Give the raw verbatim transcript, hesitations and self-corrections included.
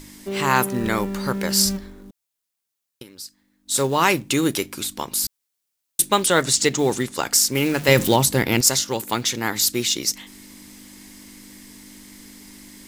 have no purpose. So why do we get goosebumps? Goosebumps are a vestigial reflex, meaning that they have lost their ancestral function in our species.